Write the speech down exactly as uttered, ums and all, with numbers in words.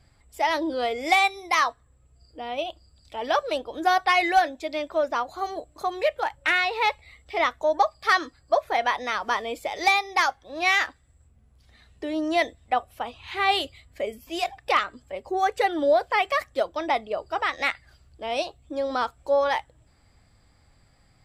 sẽ là người lên đọc. Đấy, cả lớp mình cũng giơ tay luôn, cho nên cô giáo không không biết gọi ai hết. Thế là cô bốc thăm, bốc phải bạn nào bạn ấy sẽ lên đọc nha. Tuy nhiên, đọc phải hay, phải diễn cảm, phải khua chân múa tay các kiểu con đà điểu các bạn ạ. Đấy, nhưng mà cô lại